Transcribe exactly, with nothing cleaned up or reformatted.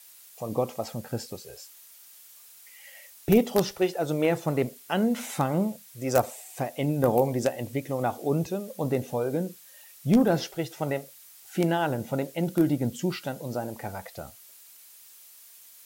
von Gott, was von Christus ist. Petrus spricht also mehr von dem Anfang dieser Veränderung, dieser Entwicklung nach unten und den Folgen. Judas spricht von dem finalen, von dem endgültigen Zustand und seinem Charakter.